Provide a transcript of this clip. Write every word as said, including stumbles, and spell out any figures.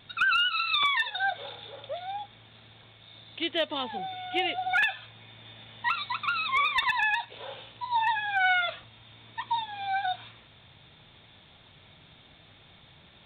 Get that possum. Get it.